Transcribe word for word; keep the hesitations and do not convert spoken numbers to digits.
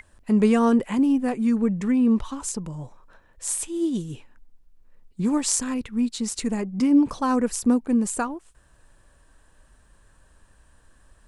and beyond any that you would dream possible. See! Your sight reaches to that dim cloud of smoke in the south,